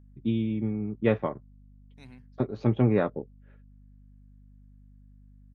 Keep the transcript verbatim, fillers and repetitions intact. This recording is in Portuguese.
e, e iPhone. Uhum. Samsung e Apple.